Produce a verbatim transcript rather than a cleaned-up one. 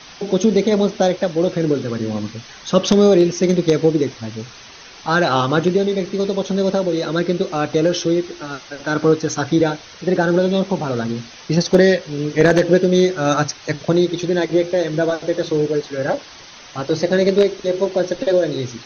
প্রচুর দেখে এবং তার একটা বড় ফ্যান বলতে পারি ও আমাকে। সবসময় ও রিলসে কিন্তু কে পপই দেখতে থাকে। আর আমার যদি আমি ব্যক্তিগত পছন্দের কথা বলি, আমার কিন্তু টেলর সুইফট, তারপর হচ্ছে সাফিরা, এদের গানগুলো কিন্তু আমার খুব ভালো লাগে। বিশেষ করে উম, এরা দেখবে তুমি আহ, আজ এক্ষুনি কিছুদিন আগে একটা আহমেদাবাদে একটা শো করেছিল এরা। আহ, তো সেখানে কিন্তু কে পপ কালচারটা ওরা নিয়ে এসেছে।